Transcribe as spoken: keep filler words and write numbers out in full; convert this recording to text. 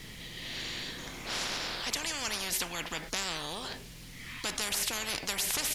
I don't even want to use the word rebel, but they're starting, their system